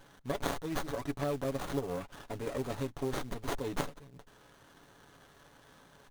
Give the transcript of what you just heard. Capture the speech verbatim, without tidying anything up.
Much space is occupied by the floor and the overhead portions of the stage setting.